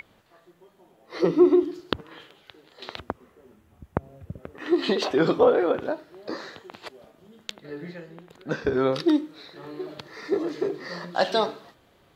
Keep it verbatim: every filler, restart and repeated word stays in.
J'étais heureux, voilà. Tu l'as vu, Jérémy? Attends.